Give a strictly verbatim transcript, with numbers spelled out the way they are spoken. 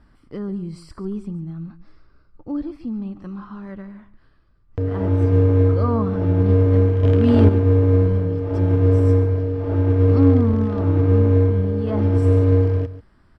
feel you squeezing them. What if you made them harder? As you go on, make them really, really dance. Mm, yes.